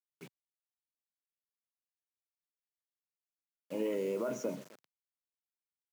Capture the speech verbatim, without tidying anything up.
Eh, Barça.